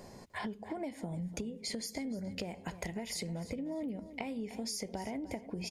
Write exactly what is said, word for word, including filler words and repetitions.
Alcune fonti sostengono che, attraverso il matrimonio, egli fosse parente acquisito